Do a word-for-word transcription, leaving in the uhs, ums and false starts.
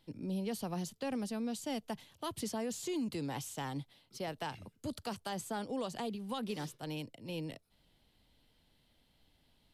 mihin jossain vaiheessa törmäsi, on myös se, että lapsi saa jo syntymässään sieltä putkahtaessaan ulos äidin vaginasta, niin, niin